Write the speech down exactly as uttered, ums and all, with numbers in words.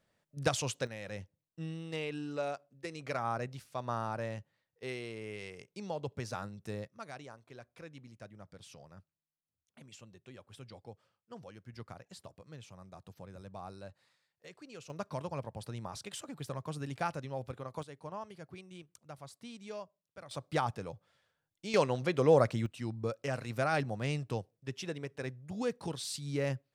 da sostenere nel denigrare, diffamare eh, in modo pesante magari anche la credibilità di una persona. E mi sono detto, io a questo gioco non voglio più giocare e stop, me ne sono andato fuori dalle balle. E quindi io sono d'accordo con la proposta di Musk. E so che questa è una cosa delicata, di nuovo, perché è una cosa economica, quindi dà fastidio, però sappiatelo. Io non vedo l'ora che YouTube, e arriverà il momento, decida di mettere due corsie